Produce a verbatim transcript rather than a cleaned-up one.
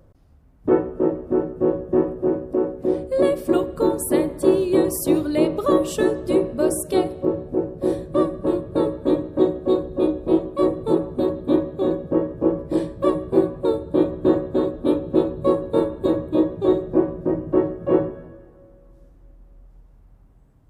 Les flocons scintillent sur les branches du bosquet.